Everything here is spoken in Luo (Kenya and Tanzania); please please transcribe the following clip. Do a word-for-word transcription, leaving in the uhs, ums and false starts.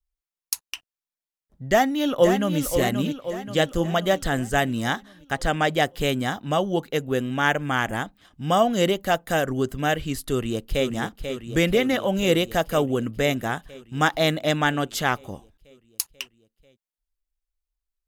Daniel Owino Misiani, jathum maja Tanzania kata maja Kenya mawuok e gweng' mar Mara, maong'ere kaka ruoth mar history e Kenya, bende ne ong'ere kaka wuon benga ma en ema nochako.